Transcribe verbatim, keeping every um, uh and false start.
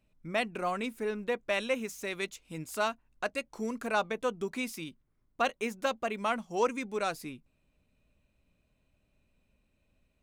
ਮੈਂ ਡਰਾਉਣੀ ਫ਼ਿਲਮ ਦੇ ਪਹਿਲੇ ਹਿੱਸੇ ਵਿੱਚ ਹਿੰਸਾ ਅਤੇ ਖੂਨ ਖ਼ਰਾਬੇ ਤੋਂ ਦੁਖੀ ਸੀ ਪਰ ਇਸ ਦਾ ਪਰਿਮਾਣ ਹੋਰ ਵੀ ਬੁਰਾ ਸੀ।